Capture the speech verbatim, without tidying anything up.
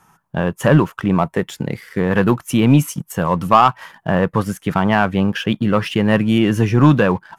celów klimatycznych, redukcji emisji C O dwa, pozyskiwania większej ilości energii ze źródeł